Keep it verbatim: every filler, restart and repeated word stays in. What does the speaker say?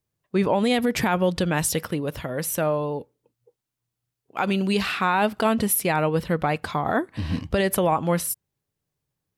We've only ever traveled domestically with her. So, I mean, we have gone to Seattle with her by car, mm-hmm. but it's a lot more